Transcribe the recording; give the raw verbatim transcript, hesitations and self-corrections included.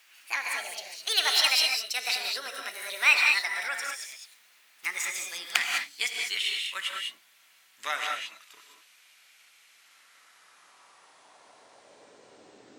Самая последняя очередь. Или вообще даже человек даже не думает, не подозревает, что надо бороться с этим. Надо с этим воевать. Есть вещи очень важные.